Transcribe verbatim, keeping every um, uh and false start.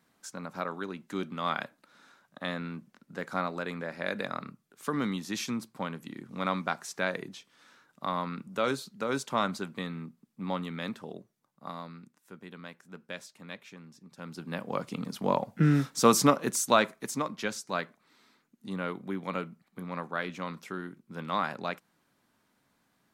and have had a really good night, and they're kind of letting their hair down. From a musician's point of view, when I'm backstage, um, those those times have been monumental um, for me to make the best connections in terms of networking as well. Mm. So it's not it's like it's not just like, you know, we want to we want to rage on through the night. Like,